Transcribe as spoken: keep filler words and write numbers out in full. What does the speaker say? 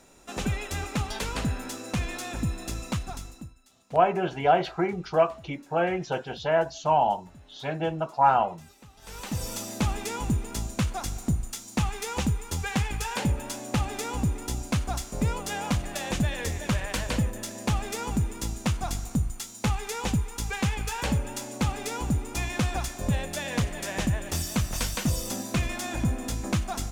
Why does the ice cream truck keep playing such a sad song? Send in the clown.